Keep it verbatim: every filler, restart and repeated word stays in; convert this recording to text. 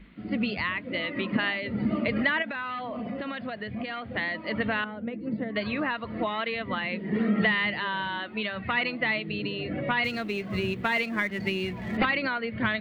to be active, because it's not about so much what the scale says, it's about making sure that you have a quality of life that, uh, you know, fighting diabetes, fighting obesity, fighting heart disease, fighting all these chronic